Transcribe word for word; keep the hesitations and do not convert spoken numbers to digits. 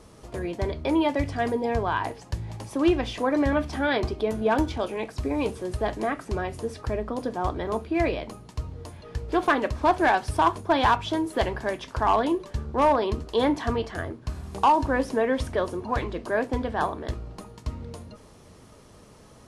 three than at any other time in their lives, so we have a short amount of time to give young children experiences that maximize this critical developmental period. You'll find a plethora of soft play options that encourage crawling, rolling, and tummy time, all gross motor skills important to growth and development.